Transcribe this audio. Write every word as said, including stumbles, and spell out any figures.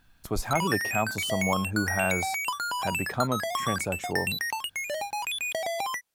was how do they counsel someone who has had become a transsexual